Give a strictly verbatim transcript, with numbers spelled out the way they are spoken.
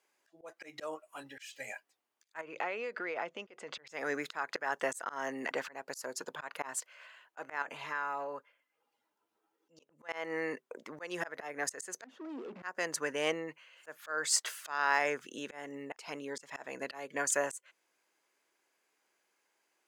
what they don't understand. I, I agree. I think it's interesting. I mean, we've talked about this on different episodes of the podcast about how when when you have a diagnosis, especially it happens within the first five, even ten years of having the diagnosis,